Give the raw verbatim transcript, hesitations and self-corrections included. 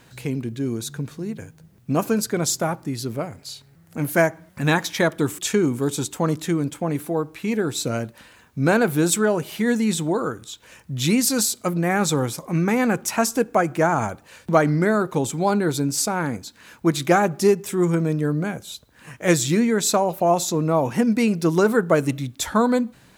came to do is completed. Nothing's going to stop these events. In fact, in Acts chapter two, verses twenty-two and twenty-four, Peter said, "Men of Israel, hear these words. Jesus of Nazareth, a man attested by God, by miracles, wonders, and signs, which God did through him in your midst. As you yourself also know, him being delivered by the determined